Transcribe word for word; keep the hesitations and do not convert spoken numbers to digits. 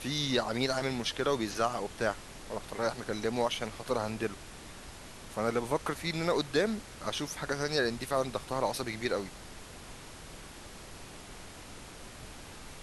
في عميل عامل مشكله وبيزعق وبتاع، رحت رايح مكلمه عشان خاطر هندله. فانا اللي بفكر فيه ان انا قدام اشوف حاجه ثانيه، لان دي فعلا ضغطها العصبي كبير قوي.